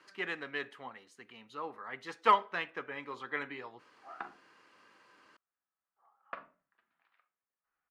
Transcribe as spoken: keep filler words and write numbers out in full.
get in the mid twenties, the game's over. I just don't think the Bengals are going to be able to.